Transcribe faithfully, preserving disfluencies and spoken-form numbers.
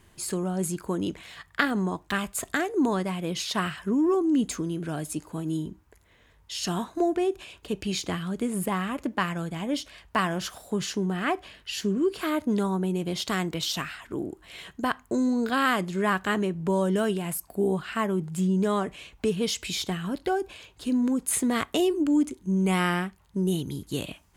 رو راضی کنیم، اما قطعاً مادر شهرو رو میتونیم راضی کنیم. شاه موبد که پیشنهاد زرد برادرش براش خوش اومد، شروع کرد نامه نوشتن به شهرو و اونقدر رقم بالایی از گوهر و دینار بهش پیشنهاد داد که مطمئن بود نه نمیگه.